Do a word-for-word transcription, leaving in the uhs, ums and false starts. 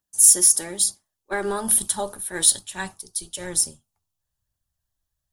sisters were among photographers attracted to Jersey.